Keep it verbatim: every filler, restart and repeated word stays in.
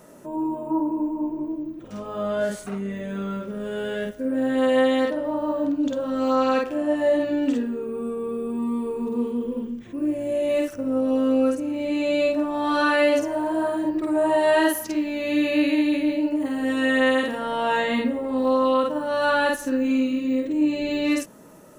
A silver thread on darkened doom, with closing eyes and breasting head, I know that sleep is